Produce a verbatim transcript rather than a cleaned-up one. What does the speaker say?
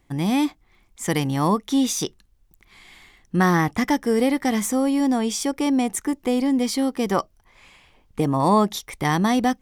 ね。それに大きいし。まあ高く売れるからそういうのを一生懸命作っているんでしょうけど、でも大きくて甘いばっ